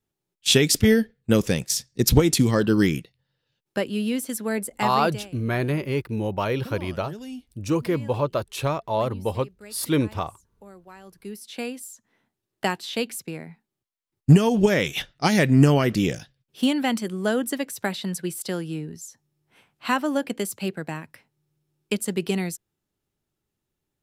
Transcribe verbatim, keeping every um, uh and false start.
Shakespeare? No thanks. It's way too hard to read. But you use his words every day. आज मैंने एक mobile खरीदा जो कि बहुत अच्छा और बहुत स्लिम था. Or wild goose chase? That's Shakespeare. No way. I had no idea. He invented loads of expressions we still use. Have a look at this paperback. It's a beginner's